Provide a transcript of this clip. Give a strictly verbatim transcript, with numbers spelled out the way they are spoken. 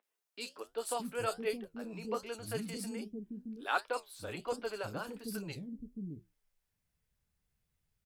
ఈ కొత్త software update అన్ని బగ్లను సరిచేసింది. ల్యాప్టాప్ సరికొత్తదిలాగా అనిపిస్తుంది.